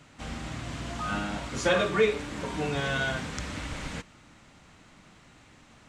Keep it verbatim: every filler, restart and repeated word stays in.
uh, to celebrate akong uh,